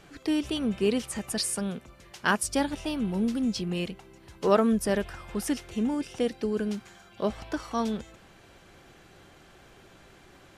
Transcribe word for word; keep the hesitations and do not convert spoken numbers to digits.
Бүтээлийн гэрэл цацарсан аз жаргалын мөнгөн жимээр урам зориг хүсэл тэмүүллээр дүүрэн ухтах хон